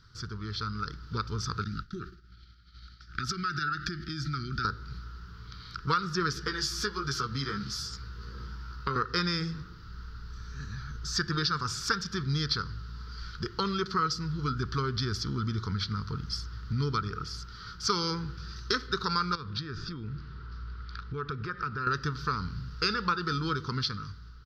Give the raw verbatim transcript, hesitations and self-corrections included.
situation like what was happening at court. And so my directive is now that once there is any civil disobedience or any situation of a sensitive nature, the only person who will deploy G S U will be the Commissioner of Police, nobody else. So if the commander of G S U were to get a directive from anybody below the commissioner